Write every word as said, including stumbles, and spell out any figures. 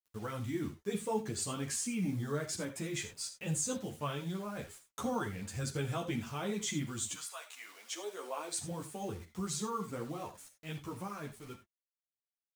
around you. They focus on exceeding your expectations and simplifying your life. Corient has been helping high achievers just like you enjoy their lives more fully, preserve their wealth, and provide for the